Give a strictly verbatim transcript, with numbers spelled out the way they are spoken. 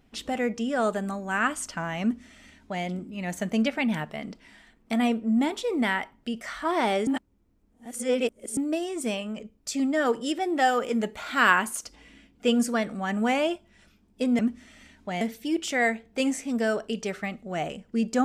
much better deal than the last time when, you know, something different happened. And I mention that because it's amazing to know, even though in the past things went one way, in the when the future things can go a different way. We don't